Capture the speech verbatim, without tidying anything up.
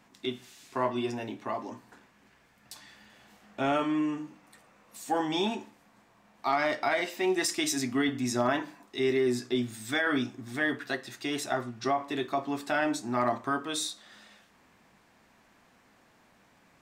it probably isn't any problem. Um, for me, I, I think this case is a great design. It is a very, very protective case. I've dropped it a couple of times, not on purpose.